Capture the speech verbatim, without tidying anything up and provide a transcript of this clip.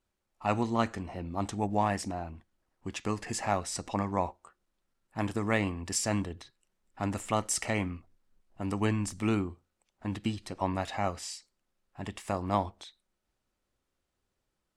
I will liken him unto a wise man, which built his house upon a rock. And the rain descended, and the floods came, and the winds blew, and beat upon that house, and it fell not,